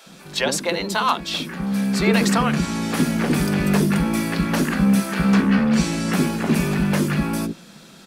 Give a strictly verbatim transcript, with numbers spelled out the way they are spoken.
Just get in touch. See you next time.